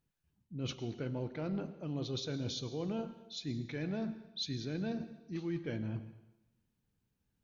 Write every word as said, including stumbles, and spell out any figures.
N'escoltem el cant en les escenes segona, cinquena, sisena i vuitena.